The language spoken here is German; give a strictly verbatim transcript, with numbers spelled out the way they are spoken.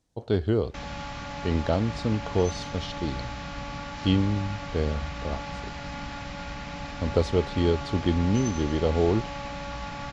ob der Hirt den ganzen Kurs verstehen, in der Praxis. Und das wird hier zu Genüge wiederholt.